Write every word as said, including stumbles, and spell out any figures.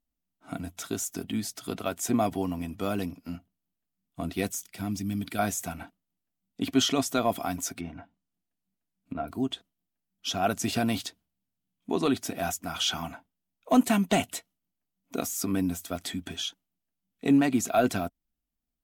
Eine triste, düstere Dreizimmerwohnung in Burlington. Und jetzt kam sie mir mit Geistern. Ich beschloss, darauf einzugehen. Na gut, schadet sicher nicht. Wo soll ich zuerst nachschauen? Unterm Bett. Das zumindest war typisch. In Maggies Alter